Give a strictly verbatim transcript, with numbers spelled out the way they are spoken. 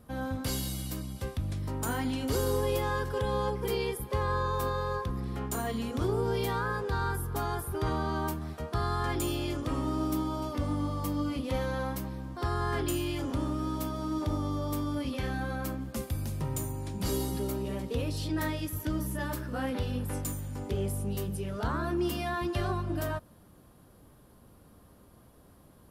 Аллилуйя, кровь Христа, аллилуйя, нас спасла. Аллилуйя, аллилуйя. Буду я вечно Иисуса хвалить, песни делами о нем говорить.